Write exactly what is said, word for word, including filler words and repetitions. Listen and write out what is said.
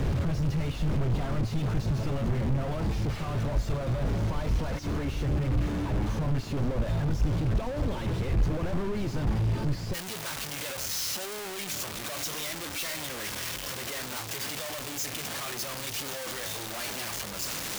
presentation with guaranteed Christmas delivery at no extra charge whatsoever, five flex free shipping. I promise you'll love it. And listen, if you don't like it for whatever reason, you send it back and you get a full refund. You've got till the end of January. But again, that fifty dollar Visa gift card is only if you order it right now from us.